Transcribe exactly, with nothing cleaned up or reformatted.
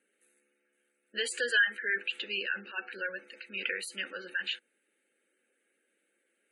This design proved to be unpopular with the commuters, and it was eventually